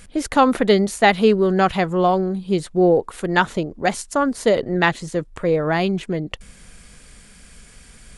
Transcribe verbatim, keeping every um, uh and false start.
His confidence that he will not have long his walk for nothing rests on certain matters of prearrangement.